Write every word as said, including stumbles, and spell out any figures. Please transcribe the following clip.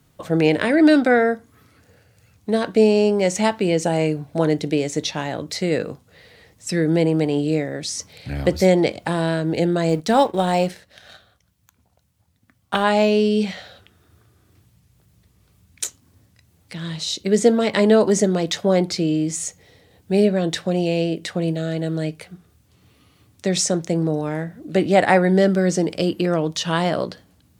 for me. And I remember not being as happy as I wanted to be as a child, too, through many, many years. Yeah, but then um, in my adult life, I, gosh, it was in my, I know it was in my twenties, maybe around twenty-eight, twenty-nine. I'm like, there's something more. But yet I remember as an eight-year-old child